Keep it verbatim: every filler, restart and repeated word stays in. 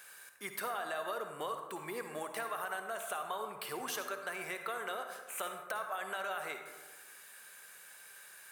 इथं आल्यावर मग तुम्ही मोठ्या वाहनांना सामावून घेऊ शकत नाही हे कळणं संताप आणणारं आहे.